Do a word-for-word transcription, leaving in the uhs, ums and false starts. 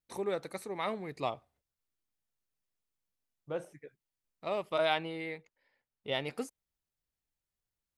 يدخلوا يتكاثروا معاهم ويطلعوا. بس كده. اه فيعني، يعني قصة.